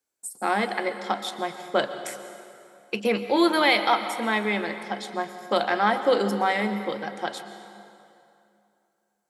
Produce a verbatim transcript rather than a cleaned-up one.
side and it touched my foot. It came all the way up to my room and it touched my foot, and I thought it was my own foot that touched me.